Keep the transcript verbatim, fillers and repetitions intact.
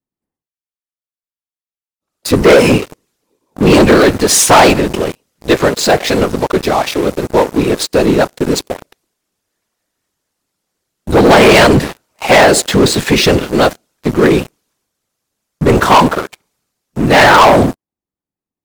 Today, we enter a decidedly different section of the book of Joshua than what we have studied up to this point. The land has, to a sufficient enough degree, been conquered. Now,